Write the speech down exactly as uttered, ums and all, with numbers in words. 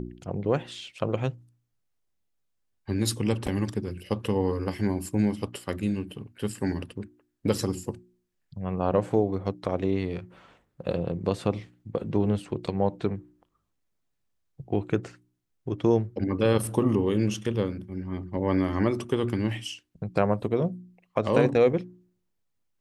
عامله وحش مش عامله حلو. الناس كلها بتعمله كده، بتحطوا لحمة مفرومة وتحطه في عجين وت- وتفرم على طول، دخل الفرن. انا اللي اعرفه بيحط عليه آه، بصل، بقدونس وطماطم وكده وتوم. طب ما ده في كله، ايه المشكلة؟ ما- هو انا عملته كده كان وحش. انت عملته كده؟ حطيت عليه اه، توابل؟